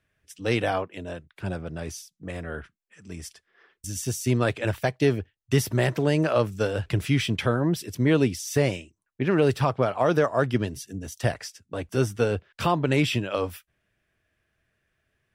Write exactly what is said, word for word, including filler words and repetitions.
It's laid out in a kind of a nice manner, at least. Does this seem like an effective dismantling of the Confucian terms? It's merely saying. We didn't really talk about, are there arguments in this text? Like, does the combination of